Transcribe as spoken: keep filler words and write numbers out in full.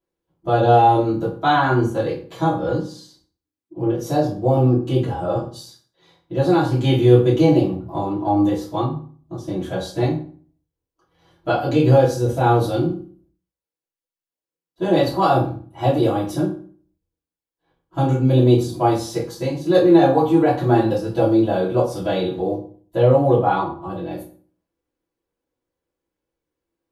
But um, the bands that it covers, well, it says one gigahertz. It doesn't actually give you a beginning on, on this one. That's interesting. But a gigahertz is a thousand. So anyway, it's quite a heavy item. one hundred millimeters by sixty. So let me know, what do you recommend as a dummy load? Lots available. They're all about, I don't know,